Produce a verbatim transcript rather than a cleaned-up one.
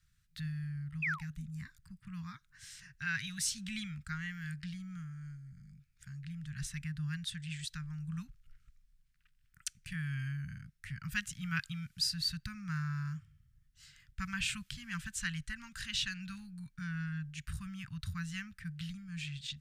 de Laura Gardenia, coucou Laura, euh, et aussi Glim, quand même, Glim, euh, enfin Glim de la saga d'Oren, celui juste avant Glow. Que, que, en fait, il m'a, il, ce, ce tome m'a pas m'a choqué, mais en fait, ça allait tellement crescendo euh, du premier au troisième que Glim, j'ai, j'ai